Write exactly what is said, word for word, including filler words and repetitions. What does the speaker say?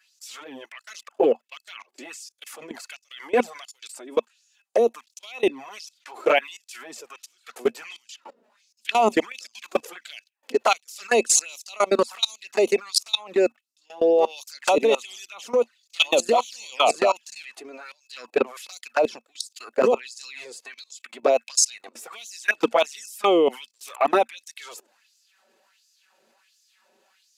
к сожалению, не покажет. О, покажет. Есть эф эн икс, который между находится, и вот этот парень может похоронить весь этот выход в одиночку. Тиммейты будут отвлекать. Итак, эф эн икс, второй минус в раунде, третий минус в раунде. О, как до третьего не дошло. Он сделал три, он сделал три, ведь именно он делал первый шаг, и дальше пусть, который сделал единственный минус, погибает последним. Согласитесь, эту позицию, вот, она опять-таки же